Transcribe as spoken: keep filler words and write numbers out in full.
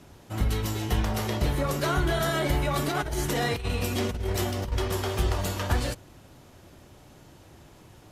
If you're gonna, if you're gonna stay.